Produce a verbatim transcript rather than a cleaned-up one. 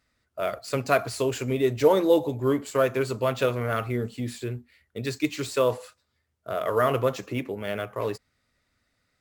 uh, some type of social media. Join local groups, right? There's a bunch of them out here in Houston, and just get yourself uh, around a bunch of people, man. I'd probably